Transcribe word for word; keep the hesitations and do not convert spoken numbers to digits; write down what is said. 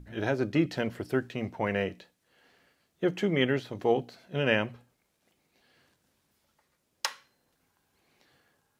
It has a D ten for thirteen point eight. You have two meters, a volt, and an amp.